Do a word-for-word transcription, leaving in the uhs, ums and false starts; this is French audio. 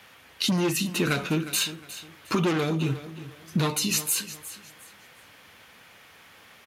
Kinésithérapeute, podologue, dentiste.